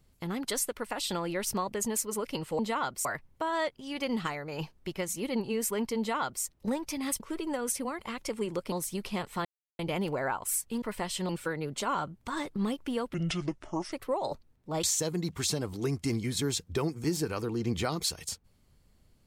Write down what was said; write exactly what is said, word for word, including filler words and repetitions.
And I'm just the professional your small business was looking for. Jobs. But you didn't hire me because you didn't use LinkedIn Jobs. LinkedIn has, including those who aren't actively looking, you can't find anywhere else. In professional for a new job, but might be open to the perfect role. Like seventy percent of LinkedIn users don't visit other leading job sites.